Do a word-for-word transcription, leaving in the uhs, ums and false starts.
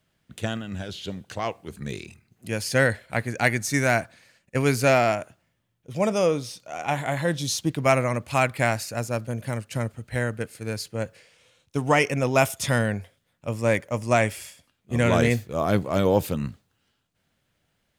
Cannon has some clout with me. Yes, sir. I could I could see that. It was uh, it was one of those. I, I heard you speak about it on a podcast as I've been kind of trying to prepare a bit for this, but the right and the left turn of like of life. You know of what life. I mean? I I often